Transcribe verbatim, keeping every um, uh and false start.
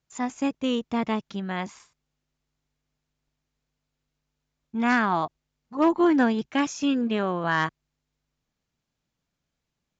させていただきます。なお、午後の以下診療は、